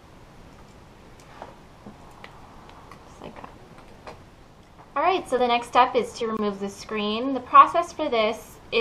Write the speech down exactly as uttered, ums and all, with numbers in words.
Just like that. Alright, so the next step is to remove the screen. The process for this